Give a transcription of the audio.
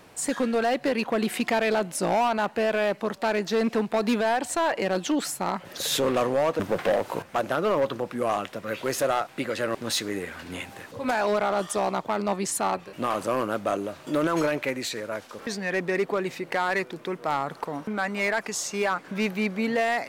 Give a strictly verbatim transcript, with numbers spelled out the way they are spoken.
Secondo lei per riqualificare la zona, per portare gente un po' diversa, era giusta? Sulla ruota un po' poco, ma intanto una ruota un po' più alta, perché questa era piccola, cioè non, non si vedeva niente. Com'è ora la zona qua al Novi Sad? No, la zona non è bella, non è un granché di sera, ecco. Bisognerebbe riqualificare tutto il parco, in maniera che sia vivibile